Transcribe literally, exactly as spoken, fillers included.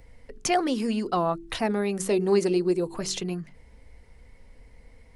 Tell me who you are, clamouring so noisily with your questioning.